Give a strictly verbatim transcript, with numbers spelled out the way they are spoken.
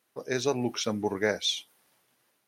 És el luxemburguès.